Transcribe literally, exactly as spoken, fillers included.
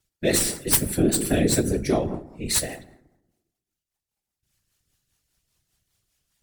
"This is the first phase of the job," he said.